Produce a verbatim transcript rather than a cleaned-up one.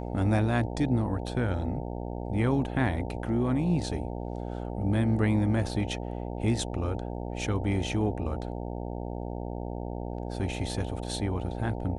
When their lad did not return, the old hag grew uneasy, remembering the message, "His blood shall be as your blood." So she set off to see what had happened.